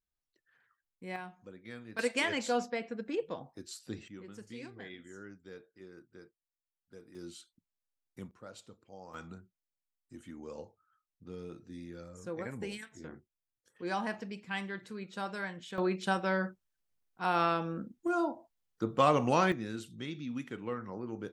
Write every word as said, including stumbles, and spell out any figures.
Yeah. But again, it's, but again, it goes back to the people. It's the human it's behavior humans. that is, that that is impressed upon, if you will, the the. Uh, so what's the answer? Behavior. We all have to be kinder to each other and show each other. Um, well, the bottom line is maybe we could learn a little bit